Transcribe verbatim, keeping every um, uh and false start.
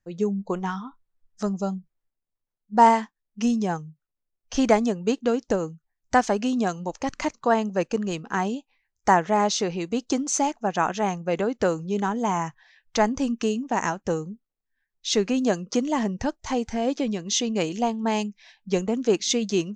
nội dung của nó, vân vân. ba. Ghi nhận. Khi đã nhận biết đối tượng, ta phải ghi nhận một cách khách quan về kinh nghiệm ấy, tạo ra sự hiểu biết chính xác và rõ ràng về đối tượng như nó là, tránh thiên kiến và ảo tưởng. Sự ghi nhận chính là hình thức thay thế cho những suy nghĩ lan man, dẫn đến việc suy diễn